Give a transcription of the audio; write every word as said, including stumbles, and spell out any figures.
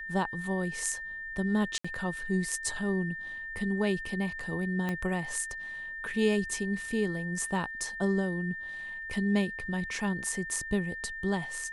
that voice, the magic of whose tone can wake an echo in my breast, creating feelings that alone can make my tranced spirit blessed.